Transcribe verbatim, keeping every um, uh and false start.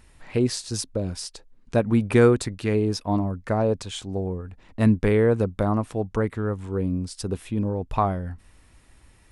Haste is best, that we go to gaze on our Geatish lord, and bear the bountiful breaker of rings to the funeral pyre.